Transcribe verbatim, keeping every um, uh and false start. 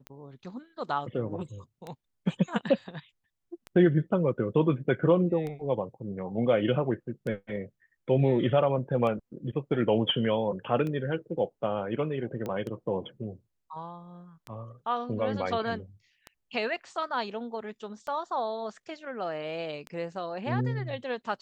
뭐 이렇게 혼도 맞아요, 나고. 맞아요. 되게 비슷한 것 같아요. 저도 진짜 그런 네. 경우가 많거든요. 뭔가 일을 하고 있을 때 너무 이 네. 사람한테만 리소스를 너무 주면 다른 일을 할 수가 없다. 이런 얘기를 되게 많이 들었어가지고, 아, 아, 아, 공감이 그래서 많이 저는 되네요. 계획서나 이런 거를 좀 써서 스케줄러에 그래서 해야 되는 음, 일들을 다